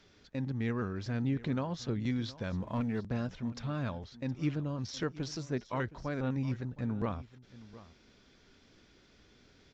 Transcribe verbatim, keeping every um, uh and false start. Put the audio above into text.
and mirrors, and you can also use them on your bathroom tiles and even on surfaces that are quite uneven and rough.